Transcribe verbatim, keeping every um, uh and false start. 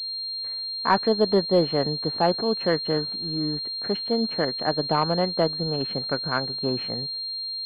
After the division, disciple churches used Christian church as a dominant designation for congregations.